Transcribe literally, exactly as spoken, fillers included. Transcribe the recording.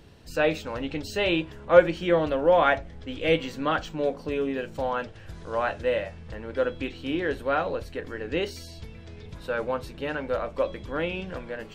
Sensational. And you can see over here on the right, the edge is much more clearly defined right there. And we've got a bit here as well. Let's get rid of this. So once again, I'm go I've got the green. I'm going to